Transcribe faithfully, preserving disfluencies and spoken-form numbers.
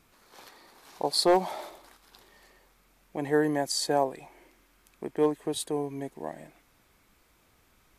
Also, When Harry Met Sally with Billy Crystal and Meg Ryan.